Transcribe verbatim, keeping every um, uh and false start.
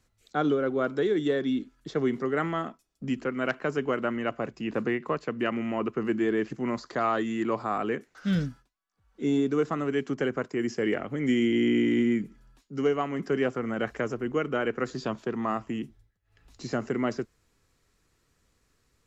Allora, guarda, io ieri avevo in programma di tornare a casa e guardarmi la partita, perché qua abbiamo un modo per vedere tipo uno Sky locale, mm. e dove fanno vedere tutte le partite di Serie A, quindi dovevamo in teoria tornare a casa per guardare, però ci siamo fermati, ci siamo fermati